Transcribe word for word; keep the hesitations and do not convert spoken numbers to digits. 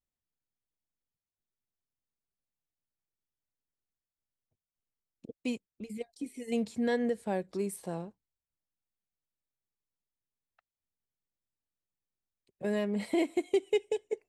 Bi- bizimki sizinkinden de farklıysa önemli.